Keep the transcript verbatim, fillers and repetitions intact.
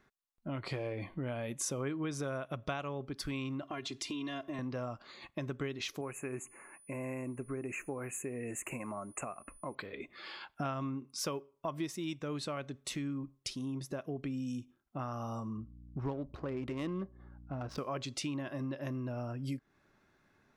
Okay, right. So it was a, a battle between Argentina and uh, and the British forces, and the British forces came on top. Okay. Um, so obviously those are the two teams that will be um, role played in. Uh, so Argentina and and uh, U.